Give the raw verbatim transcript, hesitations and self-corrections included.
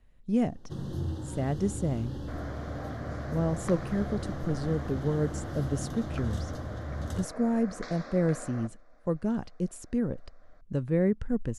Yet, sad to say, while so careful to preserve the words of the Scriptures, the scribes and Pharisees forgot its spirit, the very purpose